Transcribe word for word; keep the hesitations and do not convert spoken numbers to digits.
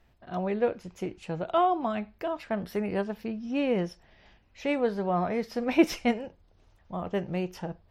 And we looked at each other. Oh my gosh, we hadn't seen each other for years. She was the one I used to meet in, well, I didn't meet her.